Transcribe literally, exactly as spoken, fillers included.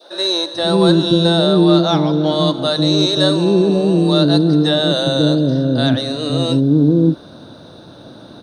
الذي تولى وأعطى قليلا وأكدى أعند